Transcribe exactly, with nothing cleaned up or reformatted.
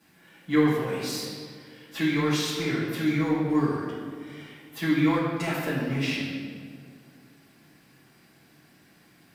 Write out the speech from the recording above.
Your voice, through your Spirit, through your word, through your definition